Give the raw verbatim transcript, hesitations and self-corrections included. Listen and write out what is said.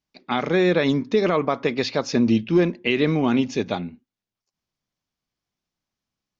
Harrera integral batek eskatzen dituen eremu anitzetan.